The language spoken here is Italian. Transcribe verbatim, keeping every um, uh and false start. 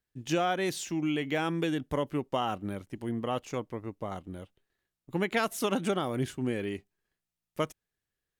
giare sulle gambe del proprio partner, tipo in braccio al proprio partner. Come cazzo ragionavano i Sumeri? Infatti